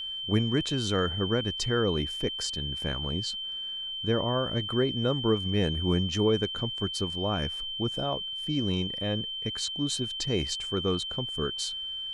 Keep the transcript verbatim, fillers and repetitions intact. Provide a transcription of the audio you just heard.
When riches are hereditarily fixed in families, there are a great number of men who enjoy the comforts of life without feeling an exclusive taste for those comforts.